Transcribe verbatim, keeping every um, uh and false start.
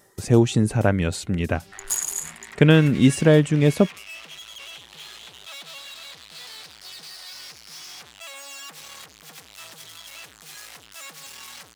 세우신 사람이었습니다. 그는 이스라엘 중에서